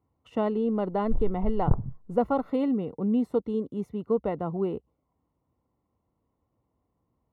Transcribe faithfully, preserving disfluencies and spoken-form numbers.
شالی مردان کے محلہ ظفر خیل میں انیس سو تین عیسوی کو پیدا ہوئے۔